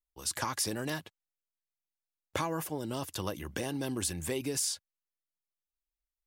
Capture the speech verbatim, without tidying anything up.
was Cox Internet. Powerful enough to let your band members in Vegas,